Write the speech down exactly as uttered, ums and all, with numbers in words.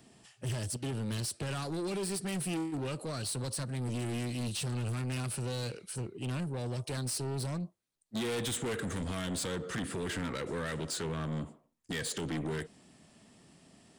Okay, it's a bit of a mess, but uh, what, what does this mean for you work-wise? So what's happening with you? Are you, are you chilling at home now for the, for, you know, while lockdown still is on? Yeah, just working from home. So pretty fortunate that we're able to, um, yeah, still be working